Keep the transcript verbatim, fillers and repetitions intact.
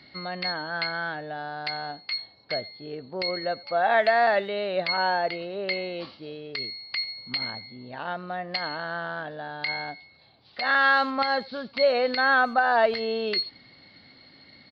म्हणाला, कसे बोल पडले हारेचे माझिया म्हणाला, काम सुसेना बाई